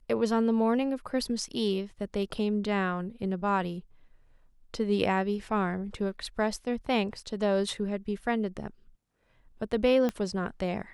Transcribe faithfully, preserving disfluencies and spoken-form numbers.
It was on the morning of Christmas Eve that they came down in a body to the Abbey farm to express their thanks to those who had befriended them. But the bailiff was not there.